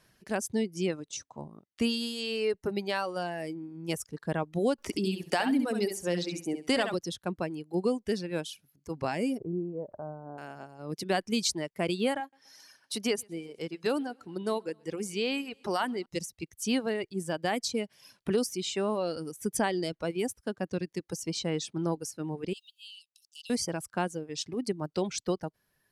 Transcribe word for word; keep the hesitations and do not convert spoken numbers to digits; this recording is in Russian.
Красную девочку. Ты поменяла несколько работ, и, и в данный момент своей жизни ты работаешь в компании Google, ты живешь в Дубае, и э, у тебя отличная карьера, чудесный ребенок, много друзей, планы, перспективы и задачи, плюс еще социальная повестка, которой ты посвящаешь много своему времени, и рассказываешь людям о том, что такое